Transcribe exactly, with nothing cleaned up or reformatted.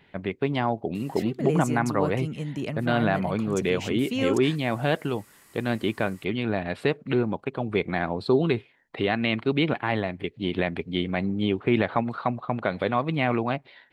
làm việc với nhau cũng cũng bốn năm năm Malaysians rồi ấy, working in the cho nên là environment mọi and người đều conservation hiểu hiểu field. ý nhau hết luôn. Cho nên chỉ cần kiểu như là sếp đưa một cái công việc nào xuống đi thì anh em cứ biết là ai làm việc gì làm việc gì, mà nhiều khi là không không không cần phải nói với nhau luôn ấy.